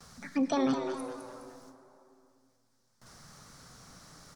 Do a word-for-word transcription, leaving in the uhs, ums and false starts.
¿Entiendes?